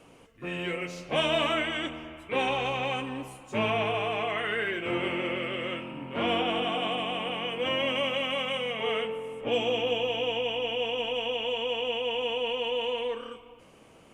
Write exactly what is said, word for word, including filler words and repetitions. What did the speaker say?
Ihr Schall pflanzt seinen Namen fort.